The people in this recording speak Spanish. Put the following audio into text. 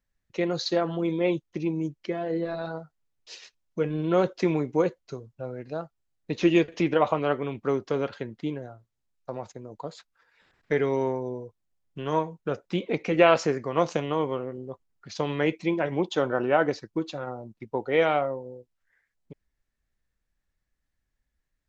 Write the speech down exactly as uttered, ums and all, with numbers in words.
que no sea muy mainstream y que haya... Pues no estoy muy puesto, la verdad. De hecho, yo estoy trabajando ahora con un productor de Argentina, estamos haciendo cosas, pero no, los ti- es que ya se conocen, ¿no? Por los que son mainstream, hay muchos en realidad que se escuchan, tipo Kea o...